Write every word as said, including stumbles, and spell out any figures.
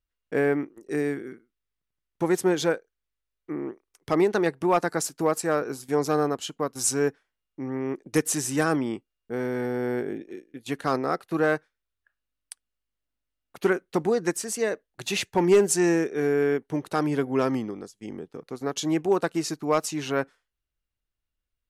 yy, yy, powiedzmy, że yy, pamiętam, jak była taka sytuacja związana na przykład z yy, decyzjami yy, dziekana, które, które to były decyzje gdzieś pomiędzy yy, punktami regulaminu, nazwijmy to. To znaczy nie było takiej sytuacji, że